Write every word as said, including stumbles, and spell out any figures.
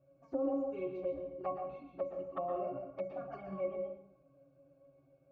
Solo specie, la P. lessicale, è stata rinvenuta